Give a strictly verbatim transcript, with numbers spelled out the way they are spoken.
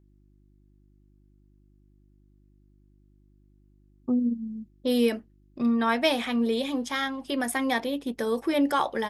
Ừ. Thì ừ, nói về hành lý hành trang khi mà sang Nhật ý, thì tớ khuyên cậu là